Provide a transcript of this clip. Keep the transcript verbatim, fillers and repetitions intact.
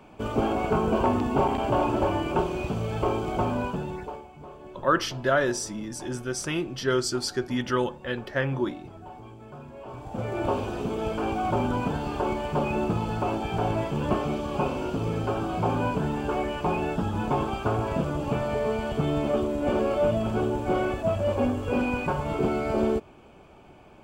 Archdiocese is the Saint Joseph's Cathedral in Tengui.